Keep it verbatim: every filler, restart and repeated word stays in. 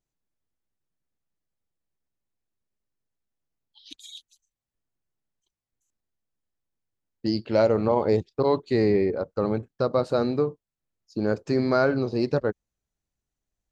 Sí, claro, no, esto que actualmente está pasando, si no estoy mal, no sé si te